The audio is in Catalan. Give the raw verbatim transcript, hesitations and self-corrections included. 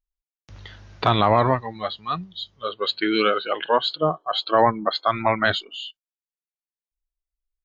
Tant la barba com les mans, les vestidures i el rostre es troben bastant malmesos.